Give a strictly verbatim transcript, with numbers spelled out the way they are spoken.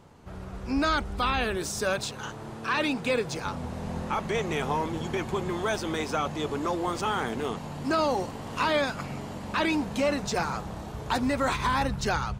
Not fired as such. I, I didn't get a job. I've been there, homie. You've been putting them resumes out there, but no one's hiring, huh? No, I, uh, I didn't get a job. I've never had a job.